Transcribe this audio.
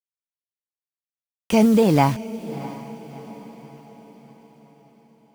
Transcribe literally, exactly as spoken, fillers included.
Candela.